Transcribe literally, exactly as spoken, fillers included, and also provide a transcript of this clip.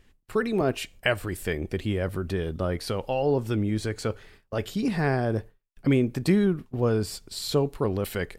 pretty much everything that he ever did. Like, so all of the music. So like he had, I mean, the dude was so prolific